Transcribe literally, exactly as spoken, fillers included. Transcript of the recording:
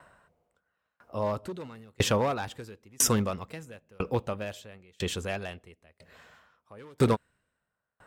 A tudományok és a vallás közötti viszonyban a kezdettől ott a versengés és az ellentétek. Ha jól tudom,